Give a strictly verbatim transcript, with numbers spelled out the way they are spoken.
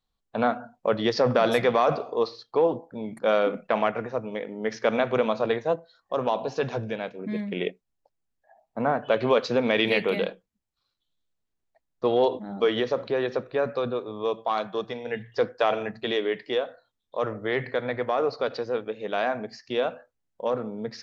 है ना। और ये सब डालने के अच्छा। बाद उसको अ, टमाटर के साथ मिक्स करना है पूरे मसाले के साथ, और वापस से ढक देना है थोड़ी देर के हम्म। लिए, है ना, ताकि वो अच्छे से मैरिनेट ठीक हो है। जाए। तो वो हाँ। ये सब किया, ये सब किया, तो जो वो पाँच दो तीन मिनट तक, चार मिनट के लिए वेट किया। और वेट करने के बाद उसको अच्छे से हिलाया, मिक्स किया। और मिक्स